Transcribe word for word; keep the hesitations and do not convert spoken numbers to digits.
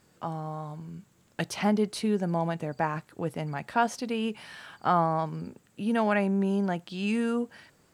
um, attended to the moment they're back within my custody. Um, you know what I mean? Like, you